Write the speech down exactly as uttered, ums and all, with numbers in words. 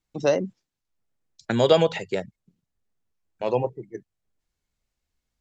فاهم؟ الموضوع مضحك يعني. الموضوع مضحك جدا.